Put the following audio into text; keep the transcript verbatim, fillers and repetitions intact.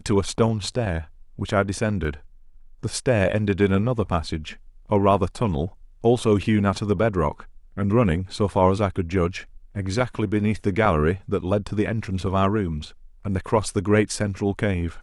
to a stone stair, which I descended. The stair ended in another passage, or rather tunnel, also hewn out of the bedrock, and running, so far as I could judge, exactly beneath the gallery that led to the entrance of our rooms, and across the great central cave.